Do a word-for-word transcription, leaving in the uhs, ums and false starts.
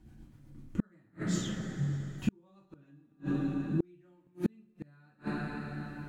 Perhaps too often we don't think that